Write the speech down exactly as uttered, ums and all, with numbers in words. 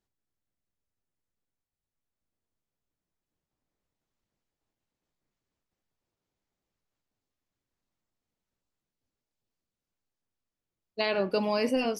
Claro, como esos